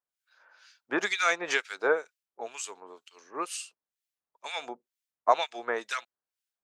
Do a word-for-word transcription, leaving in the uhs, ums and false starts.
Bir gün aynı cephede omuz omuza otururuz ama bu ama bu meydan